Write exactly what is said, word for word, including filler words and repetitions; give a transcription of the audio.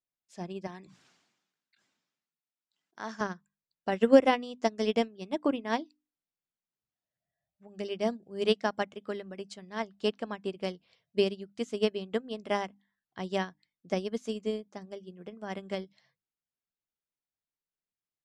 சரிதான். ஆஹா, பழுவூர் ராணி தங்களிடம் என்ன கூறினாள்? உங்களிடம் உயிரை காப்பாற்றிக் கொள்ளும்படி சொன்னால் கேட்க மாட்டீர்கள், வேறு யுக்தி செய்ய வேண்டும் என்றார். ஐயா, தயவு செய்து தாங்கள் என்னுடன் வாருங்கள்.